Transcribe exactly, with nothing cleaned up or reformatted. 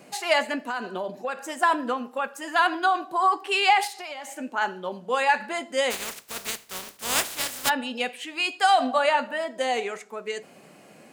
Jeszcze jestem panną, chłopcy za mną, chłopcy za mną, póki jeszcze jestem panną, bo jak będę już kobietą, to się z wami nie przywitą, bo jak będę już kobietą.